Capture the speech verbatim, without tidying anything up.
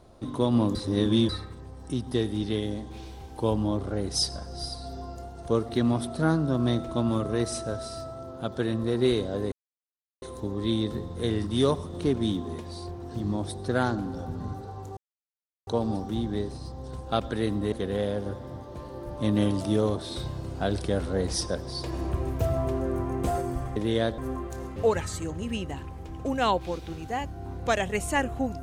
cómo se vive y te diré cómo rezas. Porque mostrándome cómo rezas, aprenderé a descubrir el Dios que vives, y mostrándome cómo vives, aprenderé a creer en el Dios al que rezas. Oración y vida, una oportunidad para rezar juntos.